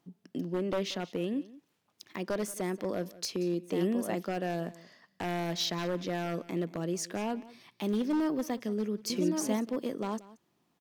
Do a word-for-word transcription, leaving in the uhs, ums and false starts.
window shopping, I got a sample of two things. I got a, a shower gel and a body scrub. And even though it was like a little tube sample, it lasted